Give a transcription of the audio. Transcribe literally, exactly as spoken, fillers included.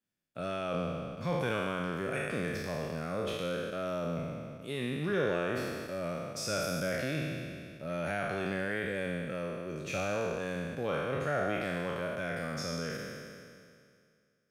Uh, I hope they don't mind me. I think it's public knowledge, but um, in real life, uh, Seth and Becky, uh, happily married and uh, with a child, and boy, what a proud weekend to look at back on Sunday.